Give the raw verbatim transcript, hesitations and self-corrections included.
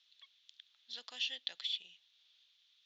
закажи такси